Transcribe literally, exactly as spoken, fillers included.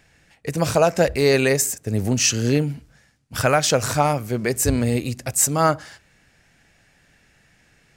את מחלת ה-A L S, את הניוון שרירים, מחלה שהלכה ובעצם התעצמה